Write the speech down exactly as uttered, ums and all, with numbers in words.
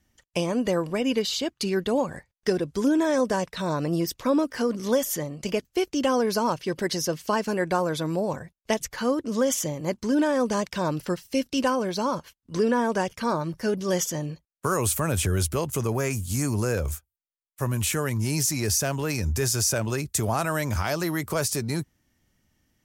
And they're ready to ship to your door. Go to Blue Nile dot com and use promo code LISTEN to get fifty dollars off your purchase of five hundred dollars or more. That's code LISTEN at Blue Nile dot com for fifty dollars off. Blue Nile dot com, code LISTEN. Burrow's furniture is built for the way you live. From ensuring easy assembly and disassembly to honoring highly requested new...